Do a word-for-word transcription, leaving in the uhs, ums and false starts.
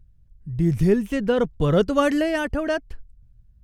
डिझेलचे दर परत वाढले या आठवड्यात?